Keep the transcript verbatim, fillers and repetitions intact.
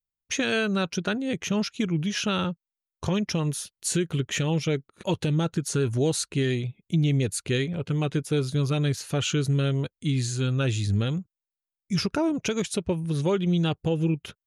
się na czytanie książki Rudisha, kończąc cykl książek o tematyce włoskiej i niemieckiej, o tematyce związanej z faszyzmem i z nazizmem. I szukałem czegoś, co pozwoli mi na powrót